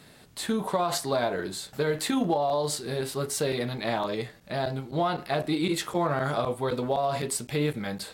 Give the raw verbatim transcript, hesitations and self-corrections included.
two crossed ladders. There are two walls, is, let's say in an alley, and one at the each corner of where the wall hits the pavement,